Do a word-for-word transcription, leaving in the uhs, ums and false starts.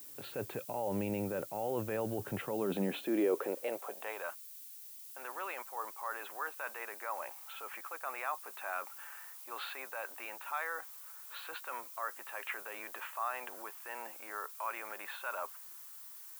set to all, meaning that all available controllers in your studio can input data. And the really important part is, where's that data going? So if you click on the Output tab, you'll see that the entire system architecture that you defined within your Audio MIDI setup